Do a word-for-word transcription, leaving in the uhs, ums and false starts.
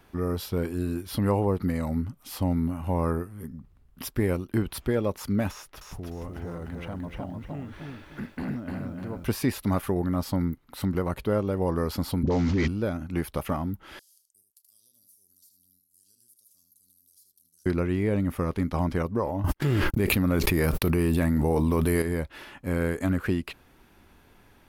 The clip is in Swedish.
rörelse i, som jag har varit med om, som har spel, utspelats mest på höger hemmaplan. Det var precis de här frågorna som, som blev aktuella i valrörelsen som de ville lyfta fram. Skylla regeringen för att inte ha hanterat bra. Det är kriminalitet och det är gängvåld och det är eh, energi.